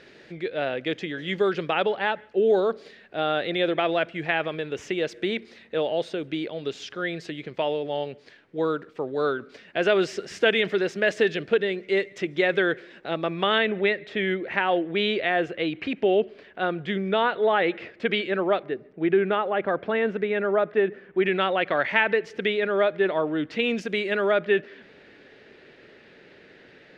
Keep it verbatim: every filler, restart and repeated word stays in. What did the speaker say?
Uh, go to your YouVersion Bible app or uh, any other Bible app you have. I'm in the C S B. It'll also be on the screen so you can follow along word for word. As I was studying for this message and putting it together, uh, my mind went to how we as a people um, do not like to be interrupted. We do not like our plans to be interrupted. We do not like our habits to be interrupted, our routines to be interrupted.